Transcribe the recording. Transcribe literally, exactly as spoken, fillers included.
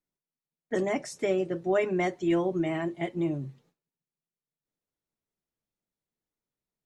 The next day the boy met the old man at noon.